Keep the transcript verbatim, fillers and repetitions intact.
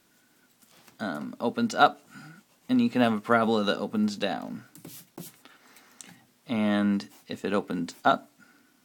um, opens up, and you can have a parabola that opens down. And if it opens up,